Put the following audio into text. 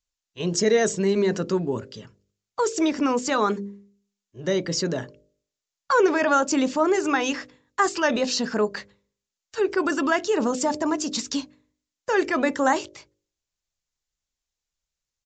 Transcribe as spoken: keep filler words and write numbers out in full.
Интересный метод уборки. Усмехнулся он. Дай-ка сюда. Он вырвал телефон из моих ослабевших рук. Только бы заблокировался автоматически. Только бы Клайд